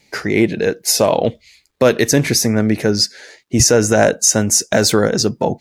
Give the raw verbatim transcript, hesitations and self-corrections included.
created it. So, but it's interesting then because he says that since Ezra is a Bo